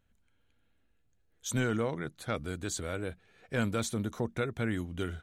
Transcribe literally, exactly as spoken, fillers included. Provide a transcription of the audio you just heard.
Snölagret hade dessvärre endast under kortare perioder